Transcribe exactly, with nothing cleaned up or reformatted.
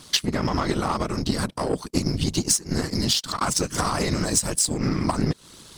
Schwiegermama gelabert und die hat auch irgendwie, die ist in eine, in eine Straße rein und da ist halt so ein Mann mit